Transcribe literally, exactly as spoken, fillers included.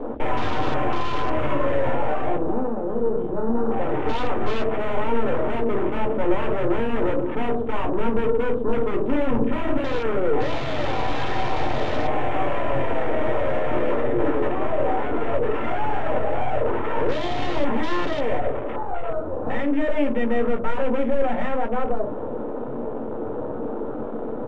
And good evening, everybody. We're going to have another